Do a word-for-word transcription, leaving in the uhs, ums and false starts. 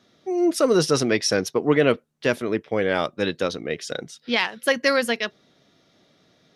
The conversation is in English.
mm, some of this doesn't make sense, but we're going to definitely point out that it doesn't make sense. Yeah, it's like there was like a